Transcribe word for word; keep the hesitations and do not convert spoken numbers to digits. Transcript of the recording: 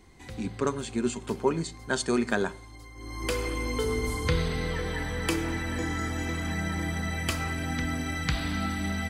Η πρόγνωση καιρού στις οκτώ πόλεις. Να είστε όλοι καλά.